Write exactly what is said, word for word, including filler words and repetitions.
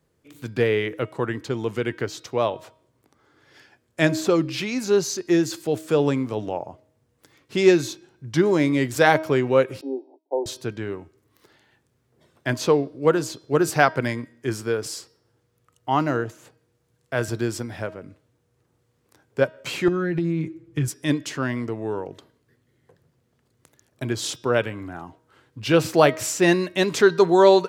the day according to Leviticus twelve. And so Jesus is fulfilling the law. He is doing exactly what he is supposed to do. And so what is what is happening is this: on earth as it is in heaven, that purity is entering the world and is spreading now. Just like sin entered the world